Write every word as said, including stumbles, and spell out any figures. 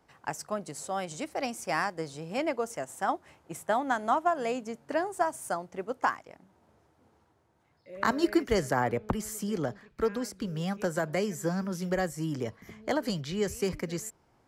As condições diferenciadas de renegociação estão na nova Lei de Transação Tributária. A microempresária Priscila produz pimentas há dez anos em Brasília. Ela vendia cerca de